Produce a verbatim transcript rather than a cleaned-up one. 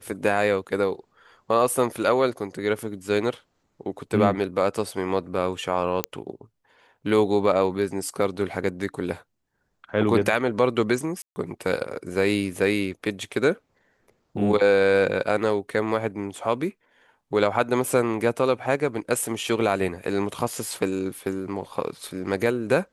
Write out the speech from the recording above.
في الدعاية وكده و... وانا اصلا في الاول كنت جرافيك ديزاينر، وكنت امم. بعمل بقى تصميمات بقى وشعارات ولوجو بقى وبيزنس كارد والحاجات دي كلها. حلو وكنت جدا. عامل برضو بيزنس، كنت زي زي بيج كده، امم. وانا وكام واحد من صحابي. ولو حد مثلا جه طلب حاجة بنقسم الشغل علينا، اللي متخصص في ال- في المخ... في المجال ده